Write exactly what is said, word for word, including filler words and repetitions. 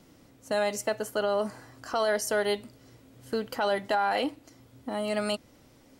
So I just got this little color assorted food colored dye. Uh, you're going to make